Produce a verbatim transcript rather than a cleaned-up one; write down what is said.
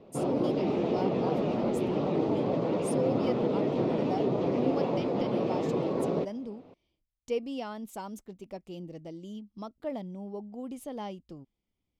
ನೀಡಲಿರುವ ಆಫ್ಘಾನಿಸ್ತಾನದಲ್ಲಿ Soviet ಆಕ್ರಮಣದ ಮೂವತ್ತೆಂಟನೇ ವಾರ್ಷಿಕೋತ್ಸವದಂದು Tebyan ಸಾಂಸ್ಕೃತಿಕ ಕೇಂದ್ರದಲ್ಲಿ ಮಕ್ಕಳನ್ನು ಒಗ್ಗೂಡಿಸಲಾಯಿತು.